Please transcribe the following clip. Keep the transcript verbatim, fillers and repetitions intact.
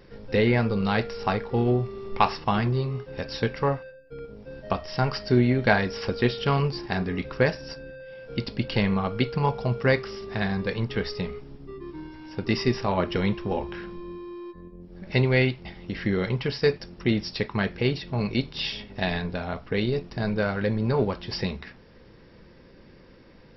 day and night cycle, pathfinding, et cetera. But thanks to you guys' suggestions and requests, it became a bit more complex and interesting. So this is our joint work. Anyway, if you are interested, please check my page on itch and uh, play it and uh, let me know what you think.